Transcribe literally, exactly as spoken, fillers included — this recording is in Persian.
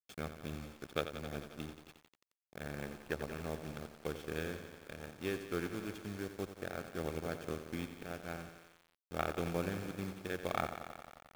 شناختیم به صورت نزدیک که حالا نابینات باشه، یه استوری گذاشتیم روی پادکست که حالا بچه‌ها توییت کردن و دنبال این بودیم که با